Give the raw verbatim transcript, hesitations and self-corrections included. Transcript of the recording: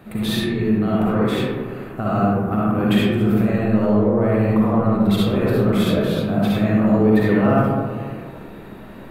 You can see it in operation. Uh, I'm going to choose the fan in the lower right hand corner of the display as number six, and that's fan all the way to your left.